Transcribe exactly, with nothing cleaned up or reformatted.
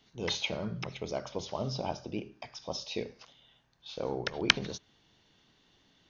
this term, which was x plus one, so it has to be x plus two. So we can just